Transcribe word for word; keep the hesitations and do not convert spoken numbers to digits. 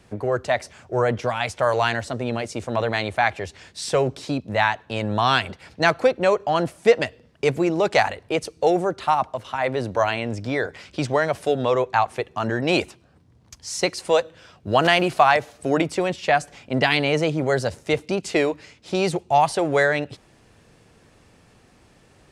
Gore-Tex or a Dry-Star line or something you might see from other manufacturers. So keep that in mind. Now, quick note on fitment. If we look at it, it's over top of High-Vis Brian's gear. He's wearing a full moto outfit underneath. Six foot, one ninety-five, forty-two inch chest. In Dainese, he wears a fifty-two. He's also wearing